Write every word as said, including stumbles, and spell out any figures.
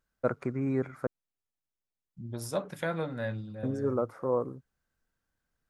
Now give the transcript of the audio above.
كبير. بالظبط فعلا ال- فينزل الأطفال.